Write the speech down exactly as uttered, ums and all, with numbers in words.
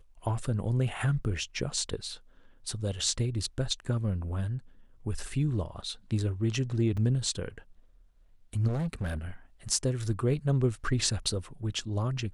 often only hampers justice, so that a state is best governed when, with few laws, these are rigidly administered. In like manner, instead of the great number of precepts of which logic